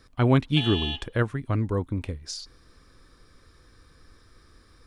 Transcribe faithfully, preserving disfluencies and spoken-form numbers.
I went eagerly to every unbroken case.